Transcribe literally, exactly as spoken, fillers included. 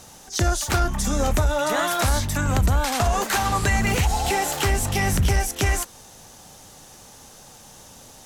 Just the two of us. Just the two of us. Oh, come on, baby. Kiss, kiss, kiss, kiss, kiss.